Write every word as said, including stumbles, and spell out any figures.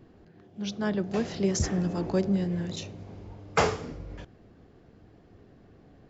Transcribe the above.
нужна любовь лесом новогодняя ночь